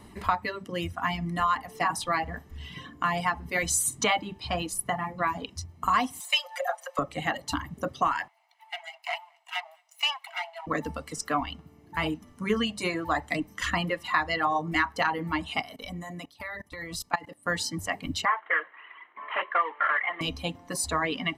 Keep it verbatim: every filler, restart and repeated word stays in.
Popular belief, I am not a fast writer. I have a very steady pace that I write. I think of the book ahead of time, the plot, and I, I think I know where the book is going. I really do, like I kind of have it all mapped out in my head. And then the characters by the first and second chapter take over and they take the story in a